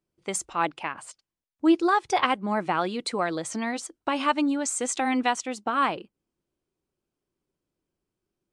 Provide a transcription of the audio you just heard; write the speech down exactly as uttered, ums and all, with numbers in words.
this podcast. We'd love to add more value to our listeners by having you assist our investors buy.